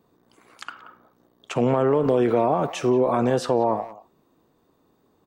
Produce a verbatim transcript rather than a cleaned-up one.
정말로 너희가 주 안에서와